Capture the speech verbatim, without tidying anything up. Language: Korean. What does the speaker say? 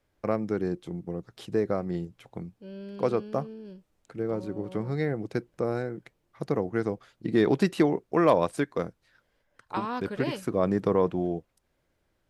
사람들의 좀 뭐랄까 기대감이 조금 꺼졌다. 음, 그래가지고 좀 어, 흥행을 못했다 하더라고. 그래서 이게 오티티 올라왔을 거야. 꼭 아, 그래? 넷플릭스가 아니더라도